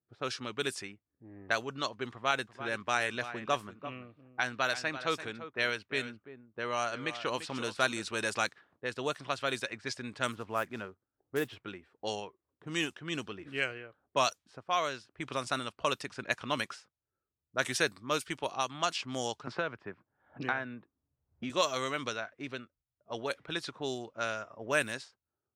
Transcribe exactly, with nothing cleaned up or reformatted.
social mobility mm. that would not have been provided to them by a left-wing government. Mm. And by the same token, there has been, there are a mixture of some of those values where there's like, there's the working class values that exist in terms of like, you know, religious belief or communal communal belief. Yeah, yeah. But so far as people's understanding of politics and economics, like you said, most people are much more conservative. Yeah. And you got to remember that even awa- political uh, awareness